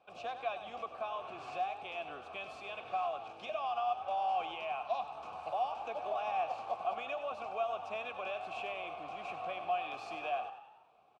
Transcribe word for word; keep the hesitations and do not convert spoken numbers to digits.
Check out Yuma College's Zach Andrews against Siena College. Get on up. Oh, yeah. Oh. Off the glass. I mean, it wasn't well attended, but that's a shame because you should pay money to see that.